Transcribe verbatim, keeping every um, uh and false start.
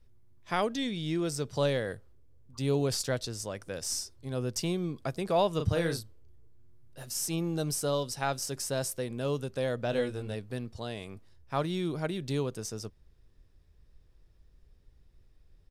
How do you as a player deal with stretches like this? You know, the team, I think all of the, the players, players have seen themselves have success. They know that they are better than they've been playing. How do you how do you deal with this as a